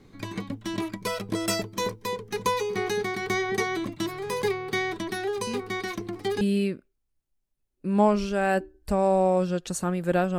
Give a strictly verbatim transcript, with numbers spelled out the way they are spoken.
I może to, że czasami wyrażam